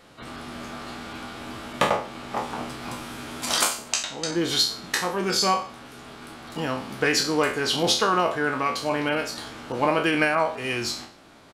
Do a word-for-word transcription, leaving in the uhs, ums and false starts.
What we're going to do is just cover this up, you know, basically like this. And we'll stir it up here in about twenty minutes. But what I'm going to do now is